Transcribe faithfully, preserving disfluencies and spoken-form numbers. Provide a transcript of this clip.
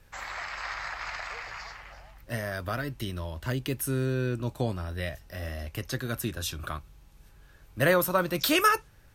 えー、バラエティの対決のコーナーで、えー、決着がついた瞬間、狙いを定めて決まっ